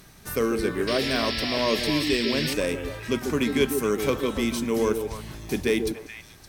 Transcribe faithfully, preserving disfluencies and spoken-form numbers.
Thursday, but right now, tomorrow, Tuesday, and Wednesday look pretty good for Cocoa Beach North to Daytona.